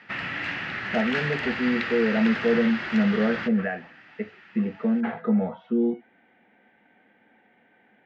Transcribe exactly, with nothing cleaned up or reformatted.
Sabiendo que su hijo era muy joven, nombró al general Stilicón como su